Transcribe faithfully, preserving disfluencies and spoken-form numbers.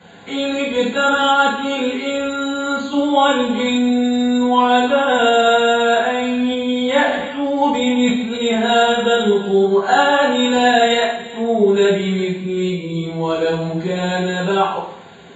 إن اجتمعت الإنس والجن على أن يأتوا بمثل هذا القرآن لا يأتون بمثله ولو كان بعض